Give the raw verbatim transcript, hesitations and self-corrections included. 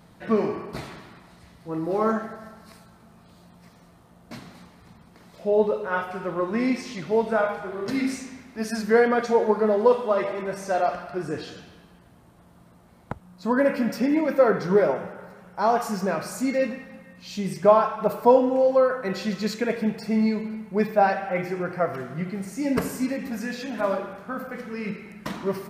Boom. One more. Hold after the release. She holds after the release. This is very much what we're going to look like in the setup position. So we're going to continue with our drill. Alex is now seated. She's got the foam roller, and she's just going to continue with that exit recovery. You can see in the seated position how it perfectly reflects